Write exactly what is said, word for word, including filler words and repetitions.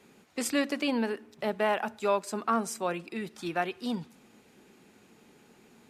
Beslutet innebär att jag som ansvarig utgivare inte